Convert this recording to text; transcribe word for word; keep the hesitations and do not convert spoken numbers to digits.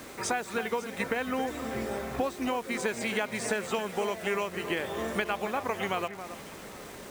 Ξάσει στο τελικό του κυπέλου, πώς νιώθεις εσύ για τη σεζόν που ολοκληρώθηκε με τα πολλά προβλήματα?